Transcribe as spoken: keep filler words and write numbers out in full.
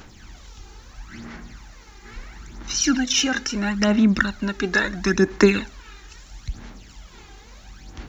Всюду черти, надави, брат, на педаль ДДТ.